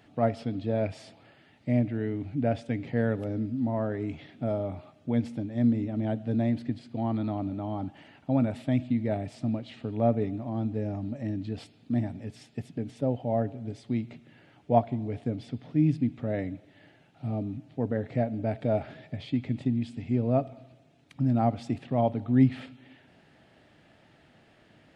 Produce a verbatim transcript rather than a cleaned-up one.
Bryson, Jess, Andrew, Dustin, Carolyn, Mari, uh, Winston, Emmy. I mean, I, the names could just go on and on and on. I want to thank you guys so much for loving on them, and just, man, it's it's been so hard this week walking with them. So please be praying um, for Bearcat and Becca as she continues to heal up, and then obviously through all the grief